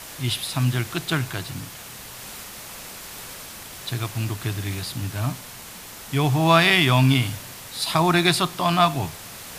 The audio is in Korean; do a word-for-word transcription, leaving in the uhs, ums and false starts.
이십삼 절 끝절까지입니다. 제가 봉독해 드리겠습니다. 여호와의 영이 사울에게서 떠나고